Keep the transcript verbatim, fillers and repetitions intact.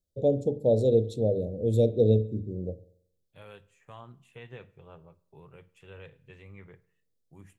yapan çok fazla rapçi var yani. Özellikle rap kültüründe. Evet, şu an şey de yapıyorlar bak, bu rapçilere dediğin gibi